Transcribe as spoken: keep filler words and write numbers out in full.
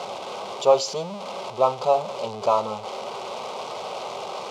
Joycelyn, Blanca and Garner.